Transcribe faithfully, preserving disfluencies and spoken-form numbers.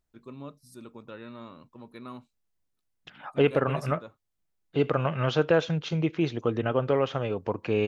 con mods, de lo contrario, no, como que no. Oye, pero no, no, oye, pero no, no se te hace un chin difícil coordinar con todos los amigos, porque